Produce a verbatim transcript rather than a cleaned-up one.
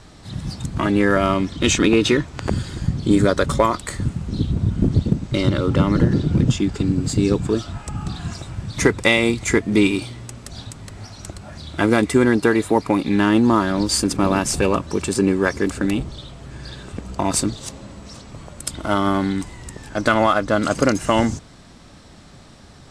On your um, instrument gauge here, you've got the clock and odometer, which you can see hopefully. Trip A, trip B. I've gotten two hundred thirty-four point nine miles since my last fill up, which is a new record for me. Awesome. Um, I've done a lot. I've done. I put on foam.